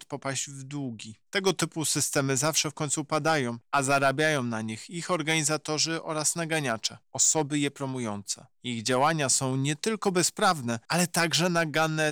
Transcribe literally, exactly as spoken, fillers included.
popaść w długi. Tego typu systemy zawsze w końcu upadają, a zarabiają na nich ich organizatorzy oraz naganiacze, osoby je promujące. Ich działania są nie tylko bezprawne, ale także naganne